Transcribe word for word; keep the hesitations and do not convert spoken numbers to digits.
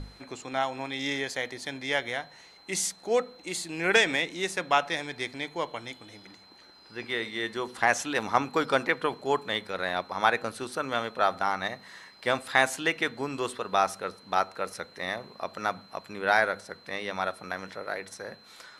को सुना, उन्होंने ये ये साइटेशन दिया गया। इस कोर्ट इस निर्णय में ये सब बातें हमें देखने को और पढ़ने को नहीं मिली। देखिए, ये जो फैसले, हम कोई कंटेम्प्ट ऑफ कोर्ट नहीं कर रहे हैं। अब हमारे कॉन्स्टिट्यूशन में हमें प्रावधान है कि हम फैसले के गुण दोष पर बात कर बात कर सकते हैं, अपना अपनी राय रख सकते हैं, ये हमारा फंडामेंटल राइट्स है।